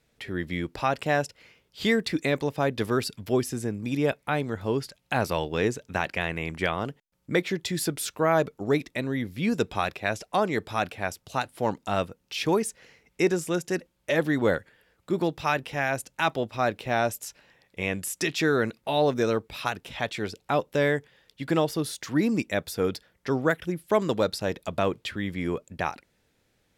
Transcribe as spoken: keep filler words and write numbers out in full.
to Review podcast, here to amplify diverse voices in media. I'm your host, as always, that guy named John. Make sure to subscribe, rate, and review the podcast on your podcast platform of choice. It is listed everywhere. Google Podcasts, Apple Podcasts, and Stitcher, and all of the other podcatchers out there. You can also stream the episodes directly from the website about to review dot com.